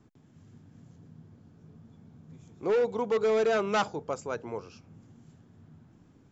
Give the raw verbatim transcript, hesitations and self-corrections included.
Ну, грубо говоря, нахуй послать можешь.